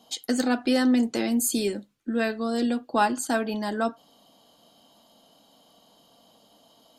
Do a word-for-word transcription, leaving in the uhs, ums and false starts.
es rápidamente vencido, luego de lo cual Sabrina lo apoya.